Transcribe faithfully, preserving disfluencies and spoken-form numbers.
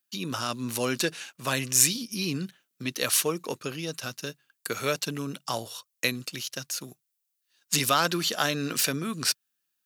Team haben wollte, weil sie ihn mit Erfolg operiert hatte, gehörte nun auch endlich dazu. Sie war durch einen Vermögens